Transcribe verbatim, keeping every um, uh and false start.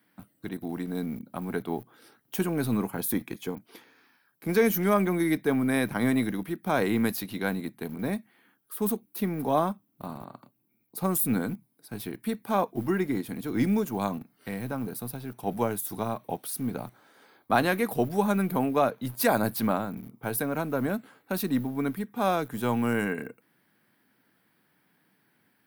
그리고 우리는 아무래도 최종 예선으로 갈 수 있겠죠. 굉장히 중요한 경기이기 때문에 당연히 그리고 피파 A매치 기간이기 때문에 소속팀과 아, 선수는 사실 피파 오블리게이션이죠. 의무조항에 해당돼서 사실 거부할 수가 없습니다. 만약에 거부하는 경우가 있지 않았지만 발생을 한다면 사실 이 부분은 피파 규정을